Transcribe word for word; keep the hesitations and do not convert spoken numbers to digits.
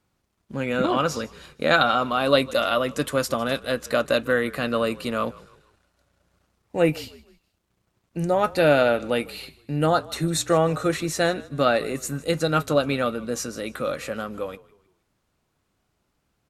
Like uh, honestly, Nice. yeah. Um, I like I like the twist on it. It's got that very kind of like you know like not uh like not too strong cushy scent, but it's it's enough to let me know that this is a Kush, and I'm going